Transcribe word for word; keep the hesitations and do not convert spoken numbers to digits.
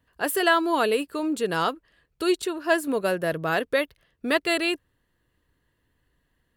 اسلام علیکم جناب تُہۍ چھِو حظ مغل دربار پٮ۪ٹھ مےٚ کریٚیہِ۔